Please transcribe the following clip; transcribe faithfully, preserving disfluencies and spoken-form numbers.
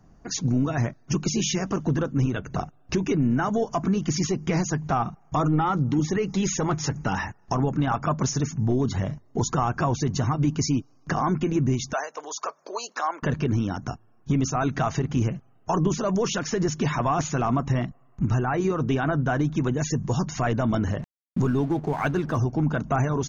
गूंगा है जो किसी शय पर कुदरत नहीं रखता, क्योंकि ना वो अपनी किसी से कह सकता और ना दूसरे की समझ सकता है, और वो अपने आका पर सिर्फ बोझ है। उसका आका उसे जहां भी किसी काम के लिए भेजता है तो वो उसका कोई काम करके नहीं आता। ये मिसाल काफिर की है। और दूसरा वो शख्स है जिसके हवास सलामत है, भलाई और दयानतदारी की वजह से बहुत फायदा मंद है। वो लोगों को अदल का हुक्म करता है और उस